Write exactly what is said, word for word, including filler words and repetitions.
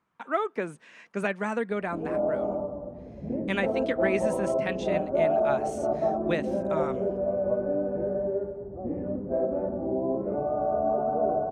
road because because I'd rather go down that road. And I think it raises this tension in us with um,